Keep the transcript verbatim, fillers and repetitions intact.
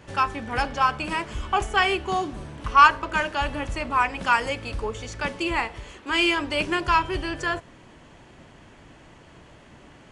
काफ़ी भड़क जाती है और सई को हाथ पकड़कर घर से बाहर निकालने की कोशिश करती है। वहीं अब देखना काफ़ी दिलचस्प